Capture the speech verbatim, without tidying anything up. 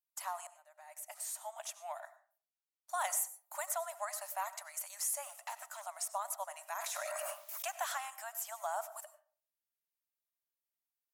Italian leather bags, and so much more. Plus, Quince only works with factories that use safe, ethical, and responsible manufacturing. Get the high-end goods you'll love with...